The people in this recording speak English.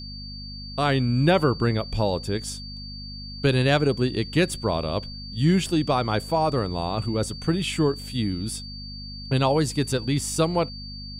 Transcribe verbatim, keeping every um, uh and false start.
I never bring up politics, but inevitably it gets brought up, usually by my father-in-law, who has a pretty short fuse and always gets at least somewhat